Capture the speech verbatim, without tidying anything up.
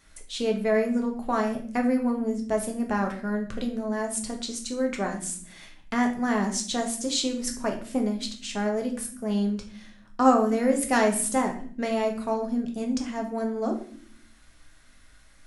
She had very little quiet. Everyone was buzzing about her and putting the last touches to her dress. At last, just as she was quite finished, Charlotte exclaimed, "Oh, there is Guy's step. May I call him in to have one look?"